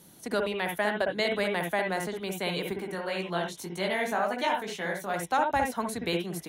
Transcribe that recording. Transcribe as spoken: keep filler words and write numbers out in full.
to go meet my friend, but midway my friend messaged me saying if we could delay lunch to dinner. So I was like, yeah, for sure. So I stopped by Hongsu Baking Studio.